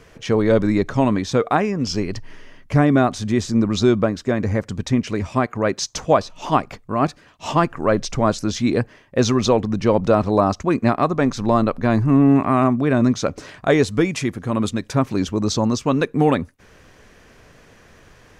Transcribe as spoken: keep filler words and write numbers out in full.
Shall we over the economy? So A N Z came out suggesting the Reserve Bank's going to have to potentially hike rates twice, hike, right? Hike rates twice this year as a result of the job data last week. Now, other banks have lined up going, hmm, um, we don't think so. A S B Chief Economist Nick Tuffley is with us on this one. Nick, morning.